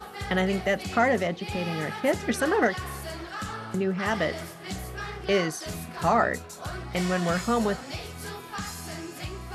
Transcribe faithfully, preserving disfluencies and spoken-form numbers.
And I think that's part of educating our kids. For some of our new habits is hard. And when we're home with